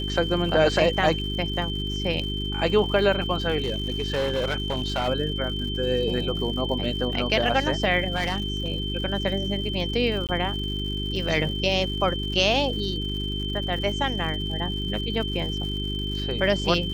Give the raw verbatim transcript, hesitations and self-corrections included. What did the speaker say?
Exactamente. O sea, están, hay, están, sí. hay que buscar la responsabilidad, hay que ser responsable realmente de, sí. de lo que uno comete. Hay, uno hay que, que reconocer, hace. ¿verdad? Sí, reconocer ese sentimiento y, ¿verdad? y ver qué, por qué y tratar de sanar, ¿verdad? Lo que yo pienso. Sí. Pero sí, bueno,